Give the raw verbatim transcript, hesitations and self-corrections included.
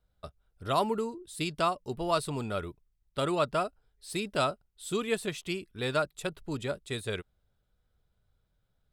రాముడు, సీత ఉపవాసం ఉన్నారు, తరువాత సీత సూర్య షష్ఠి లేదా ఛత్ పూజ చేశారు.